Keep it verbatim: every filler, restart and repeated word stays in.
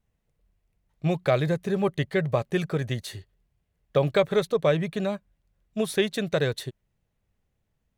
ମୁଁ କାଲି ରାତିରେ ମୋ ଟିକେଟ୍ ବାତିଲ କରିଦେଇଛି । ଟଙ୍କା ଫେରସ୍ତ ପାଇବି କି ନା, ମୁଁ ସେଇ ଚିନ୍ତାରେ ଅଛି ।